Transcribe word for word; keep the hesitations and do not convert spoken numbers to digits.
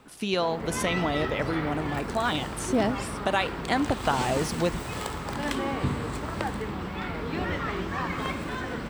feel the same way of every one of my clients. Yes. But I empathize with